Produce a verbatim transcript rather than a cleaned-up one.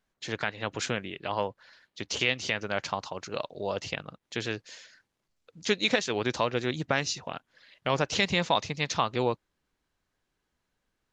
就是感情上不顺利，然后就天天在那儿唱陶喆，我天呐，就是就一开始我对陶喆就一般喜欢，然后他天天放，天天唱，给我